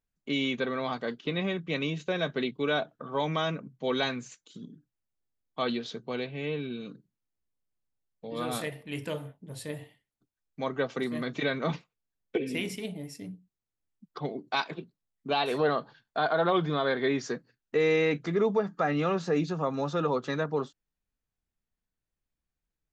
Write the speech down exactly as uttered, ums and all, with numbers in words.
Y terminamos acá. ¿Quién es el pianista en la película Roman Polanski? Ah, yo sé cuál es el. Yo Joda. sé, listo, lo sé, Morgan lo Freeman, sé. mentira, ¿no? Sí, sí, eh, sí. Como- ah, dale, bueno, a- ahora la última, a ver qué dice. Eh, ¿qué grupo español se hizo famoso en los ochenta por